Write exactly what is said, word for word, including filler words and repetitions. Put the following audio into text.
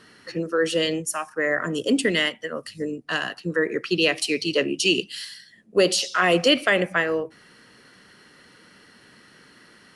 conversion software on the internet that'll con uh, convert your P D F to your D W G, which I did find a file